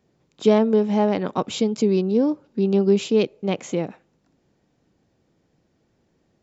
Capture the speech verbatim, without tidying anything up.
Gem will have an option to renew renegotiate next year